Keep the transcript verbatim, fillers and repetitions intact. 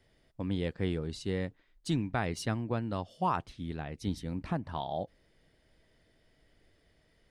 我们也可以有一些敬拜相关的话题来进行探讨。